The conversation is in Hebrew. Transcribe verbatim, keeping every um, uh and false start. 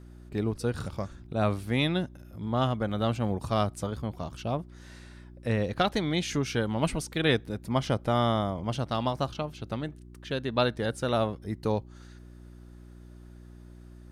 כאילו צריך להבין מה הבן אדם שמולך צריך ממך עכשיו. הכרתי מישהו שממש מזכיר לי את מה שאתה, מה שאתה אמרת עכשיו, שתמיד כשהייתי בא להתייעץ אליו איתו,